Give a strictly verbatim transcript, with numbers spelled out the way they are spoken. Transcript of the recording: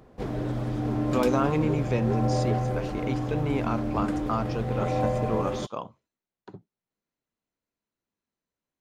Roedd angen i ni fynd yn syth, felly aethon ni a'r plant adre gyda'r llythyr o'r ysgol.